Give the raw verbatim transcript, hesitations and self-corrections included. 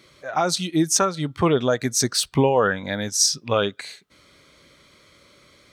as you, it's as you put it, like it's exploring, and it's like